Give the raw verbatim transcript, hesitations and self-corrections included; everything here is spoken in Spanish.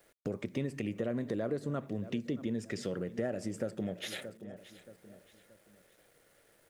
porque tienes que literalmente le abres una puntita y tienes que sorbetear, así estás como...